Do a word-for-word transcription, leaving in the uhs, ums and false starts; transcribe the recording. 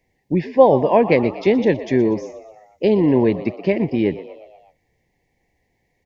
We fold the organic ginger juice in with the candied